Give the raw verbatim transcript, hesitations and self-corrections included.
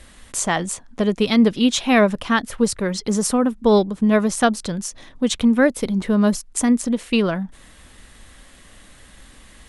It says that at the end of each hair of a cat's whiskers is a sort of bulb of nervous substance which converts it into a most sensitive feeler.